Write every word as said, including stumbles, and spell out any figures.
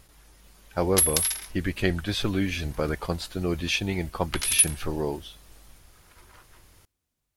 However, he became disillusioned by the constant auditioning and competition for roles.